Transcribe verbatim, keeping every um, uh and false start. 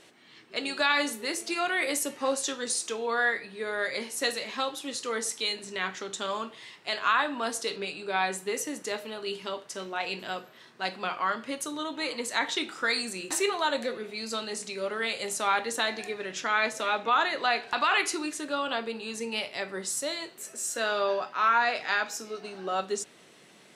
And you guys, this deodorant is supposed to restore your, it says it helps restore skin's natural tone. And I must admit, you guys, this has definitely helped to lighten up like my armpits a little bit. And it's actually crazy. I've seen a lot of good reviews on this deodorant, and so I decided to give it a try. So I bought it like, I bought it two weeks ago and I've been using it ever since. So I absolutely love this.